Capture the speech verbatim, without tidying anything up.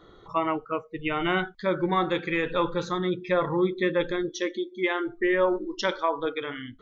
خانە و کافتریانە کە گومان دەکرێت ئەو کەسانی کە ڕووی تێدەکەن چەکێکیان پێ و چەک هەڵدەگرن.